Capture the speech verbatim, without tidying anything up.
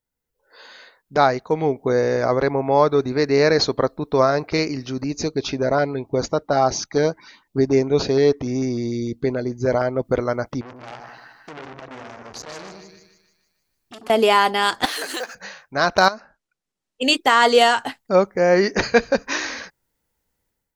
Dai, comunque avremo modo di vedere soprattutto anche il giudizio che ci daranno in questa task, vedendo se ti penalizzeranno per la natività. Come rimaniamo? Sei Italiana. nata? In Italia. Ok.